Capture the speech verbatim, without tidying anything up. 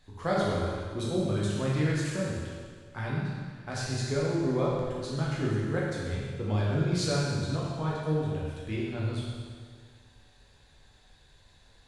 Crasweller was almost my dearest friend, and as his girl grew up, it was a matter of regret to me that my only son was not quite old enough to be her husband.